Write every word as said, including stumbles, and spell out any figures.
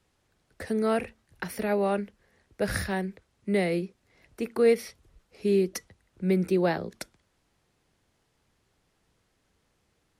cyngor, athrawon, bychan, neu, digwydd, hyd, mynd i weld.